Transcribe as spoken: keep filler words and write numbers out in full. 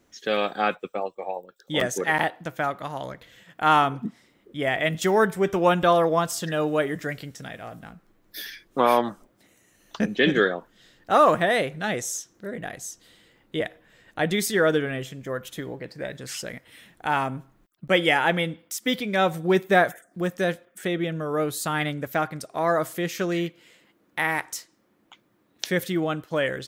to at the Falcoholic. Yes, at the Falcoholic. Um, yeah, and George with the one dollar wants to know what you're drinking tonight, Adnan. Um, ginger ale. Oh, hey, nice. Very nice. Yeah, I do see your other donation, George, too. We'll get to that in just a second. Um, but yeah, I mean, speaking of with that with that Fabian Moreau signing, the Falcons are officially at fifty-one players.